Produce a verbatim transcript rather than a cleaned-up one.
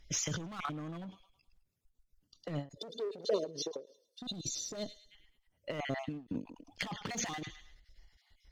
essere umano, no? Eh, tutto il viaggio finisse eh, rappresenta